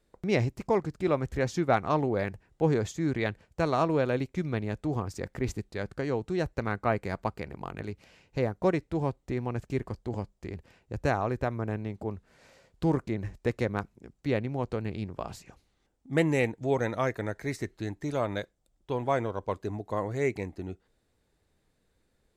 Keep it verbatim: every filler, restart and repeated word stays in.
miehitti kolmekymmentä kilometriä syvän alueen Pohjois-Syyrian. Tällä alueella eli kymmeniä tuhansia kristittyjä, jotka joutui jättämään kaiken ja pakenemaan. Eli heidän kodit tuhottiin, monet kirkot tuhottiin. Ja tämä oli tämmöinen niin kuin Turkin tekemä pienimuotoinen invaasio. Menneen vuoden aikana kristittyjen tilanne tuon vainoraportin mukaan on heikentynyt.